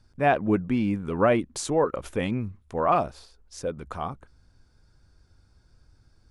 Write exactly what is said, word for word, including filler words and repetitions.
"That would be the right sort of thing for us," said the Cock.